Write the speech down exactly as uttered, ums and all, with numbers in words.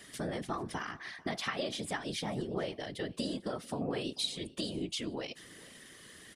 分类方法。那茶叶是讲一山一味的，就第一个风味是地域之味。